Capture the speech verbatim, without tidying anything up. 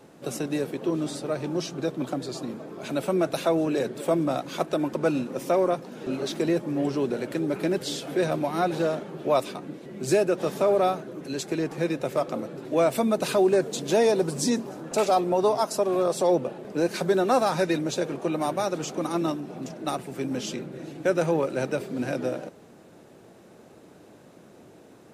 التسديدية في تونس راهي مش بدأت من خمس سنين. احنا فما تحولات، فما حتى من قبل الثورة الإشكاليات موجودة، لكن ما كانتش فيها معالجة واضحة. زادت الثورة الإشكاليات هذه تفاقمت، وفما تحولات جاية اللي بتزيد تجعل الموضوع أكثر صعوبة. لذلك حبينا نضع هذه المشاكل كلها مع بعض باش يكون عندنا نعرفوا في المشي. هذا هو الهدف من هذا.